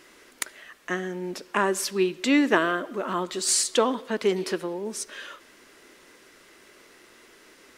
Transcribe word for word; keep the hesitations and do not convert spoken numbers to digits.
And as we do that, I'll just stop at intervals.